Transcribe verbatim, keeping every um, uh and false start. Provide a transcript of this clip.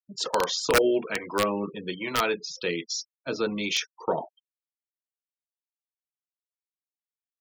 are sold and grown in the United States as a niche crop.